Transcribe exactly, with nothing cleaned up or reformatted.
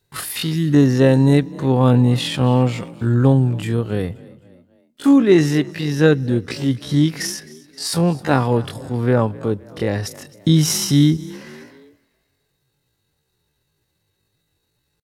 Au fil des années pour un échange longue durée. Tous les épisodes de ClickX sont à retrouver en podcast ici